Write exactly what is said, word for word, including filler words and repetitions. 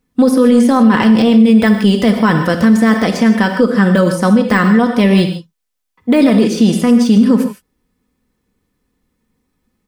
Một số lý do mà anh em nên đăng ký tài khoản và tham gia tại trang cá cược hàng đầu sáu mươi tám Lottery. Đây là địa chỉ xanh chín hộp.